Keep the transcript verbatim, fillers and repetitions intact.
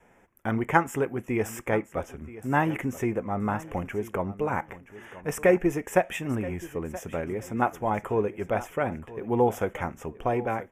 And we cancel it with the escape button. Now you can see that my mouse pointer has gone black. Escape is exceptionally useful in Sibelius, and that's why I call it your best friend. It will also cancel playback,